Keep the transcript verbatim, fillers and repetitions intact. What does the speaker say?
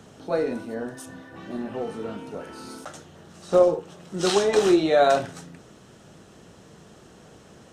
plate in here, and it holds it in place. So the way we uh,